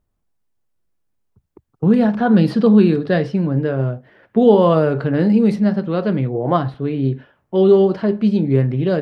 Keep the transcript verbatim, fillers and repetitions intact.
不会呀，他每次都会有在新闻的。不过可能因为现在他主要在美国嘛，所以欧洲它毕竟远离了